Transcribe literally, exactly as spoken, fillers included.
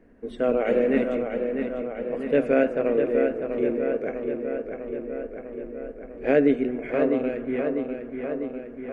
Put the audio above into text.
سار على نهجه واختفى أثر الليل. هذه المحاضرة هي